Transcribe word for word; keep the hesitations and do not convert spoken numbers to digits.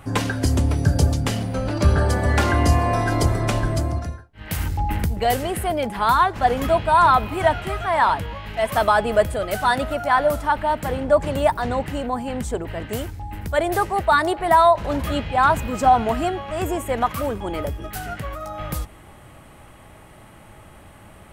गर्मी से निढाल परिंदों का आप भी रखें ख्याल। फैसलाबादी बच्चों ने पानी के प्याले उठाकर परिंदों के लिए अनोखी मुहिम शुरू कर दी। परिंदों को पानी पिलाओ, उनकी प्यास बुझाओ मुहिम तेजी से मकबूल होने लगी।